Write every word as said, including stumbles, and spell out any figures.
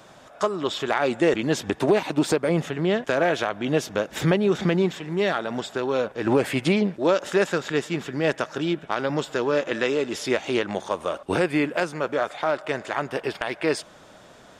قلص في العائدات بنسبة واحد وسبعين بالمئة، تراجع بنسبة ثمانية وثمانين بالمئة على مستوى الوافدين وثلاثة وثلاثين بالمئة تقريب على مستوى الليالي السياحية المقضاة. وهذه الأزمة بعد حال كانت عندها انعكاس